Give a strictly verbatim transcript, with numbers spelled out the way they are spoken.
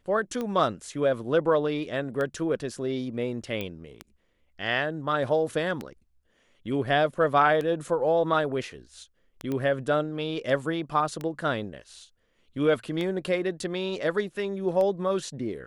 For two months you have liberally and gratuitously maintained me, and my whole family. You have provided for all my wishes. You have done me every possible kindness. You have communicated to me everything you hold most dear.